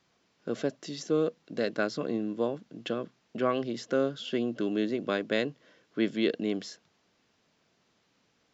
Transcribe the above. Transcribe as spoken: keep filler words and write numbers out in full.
a festival that does not involve drunk drunk hipsters swing to music by bands with weird names